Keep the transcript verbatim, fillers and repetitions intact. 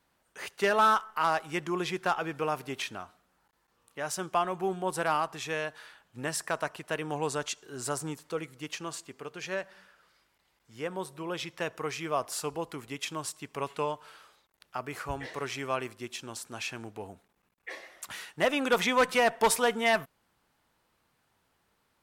chtěla a je důležitá, aby byla vděčná. Já jsem Pánu Bohu moc rád, že dneska taky tady mohlo zač- zaznít tolik vděčnosti, protože je moc důležité prožívat sobotu vděčnosti proto, abychom prožívali vděčnost našemu Bohu. Nevím, kdo v životě posledně